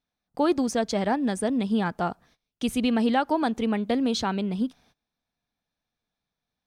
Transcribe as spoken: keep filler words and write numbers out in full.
कोई दूसरा चेहरा नजर नहीं आता। किसी भी महिला को मंत्रिमंडल में शामिल नहीं